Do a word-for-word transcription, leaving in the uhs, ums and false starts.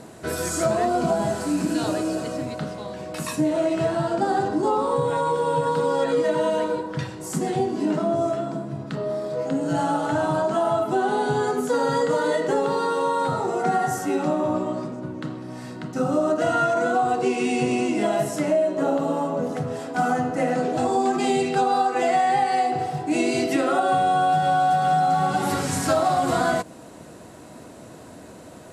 No, it's, it's a beautiful